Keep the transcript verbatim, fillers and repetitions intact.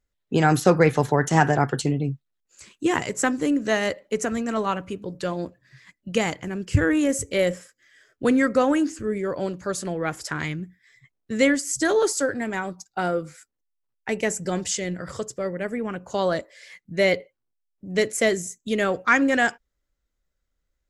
you know, I'm so grateful for it to have that opportunity. Yeah, it's something that it's something that a lot of people don't get. And I'm curious if when you're going through your own personal rough time, there's still a certain amount of, I guess, gumption or chutzpah or whatever you want to call it, that that says, you know, I'm going to